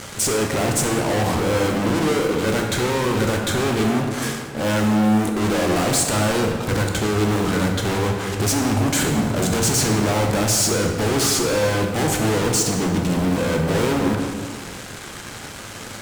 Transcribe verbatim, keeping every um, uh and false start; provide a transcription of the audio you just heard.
Äh, gleichzeitig auch äh, Moderedakteure, Redakteurinnen ähm, oder Lifestyle-Redakteurinnen und Redakteure das eben gut finden. Also das ist ja genau das, äh, both, äh, both worlds, die wir bedienen äh, wollen.